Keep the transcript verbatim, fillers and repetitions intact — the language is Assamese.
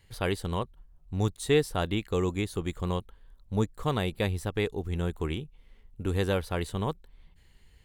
চাৰি চনত মুঝছে শাদী কাৰোগী ছবিখনত মুখ্য নায়িকা হিচাপে অভিনয় কৰি দুহেজাৰ চাৰি চনত